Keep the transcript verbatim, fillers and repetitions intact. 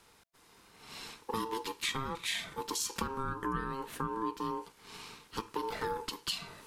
Maybe the church where the sycamore growing forward in had been haunted